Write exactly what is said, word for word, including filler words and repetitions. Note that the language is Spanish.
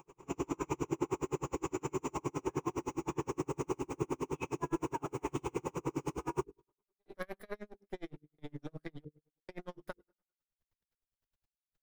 Acá que, que lo que yo he notado